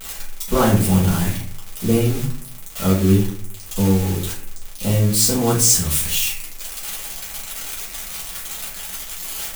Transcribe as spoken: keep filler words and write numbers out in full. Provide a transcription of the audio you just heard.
blind of one eye, lame, ugly, old, and somewhat selfish.